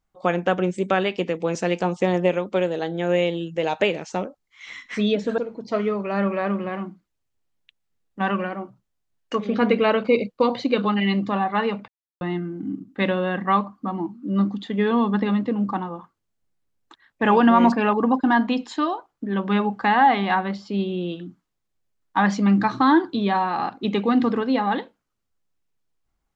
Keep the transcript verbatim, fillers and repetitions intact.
cuarenta principales que te pueden salir canciones de rock, pero del año del, de la pera, ¿sabes? Sí, eso lo he escuchado yo, claro, claro, claro. Claro, claro. Pues fíjate, claro, es que pop sí que ponen en todas las radios, pero, en- pero de rock, vamos, no escucho yo prácticamente nunca nada. Pero bueno, vamos, que los grupos que me has dicho los voy a buscar eh, a ver si, a ver si me encajan y, a- y te cuento otro día, ¿vale?